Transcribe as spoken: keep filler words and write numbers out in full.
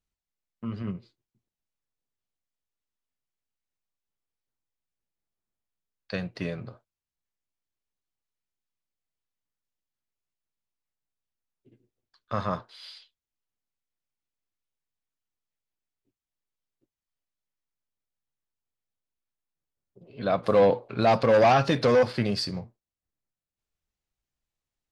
Ujú. Te entiendo. Ajá. La pro, la probaste y todo finísimo.